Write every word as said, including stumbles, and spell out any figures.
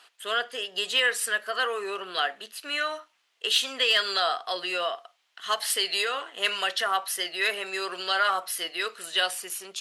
Sonra te- gece yarısına kadar o yorumlar bitmiyor. Eşini de yanına alıyor, hapsediyor. Hem maça hapsediyor hem yorumlara hapsediyor. Kızcağız sesini